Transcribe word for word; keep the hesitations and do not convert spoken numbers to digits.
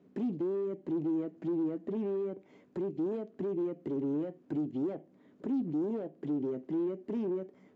Привет, привет, привет, привет. Привет, привет, привет, привет. Привет, привет, привет, привет.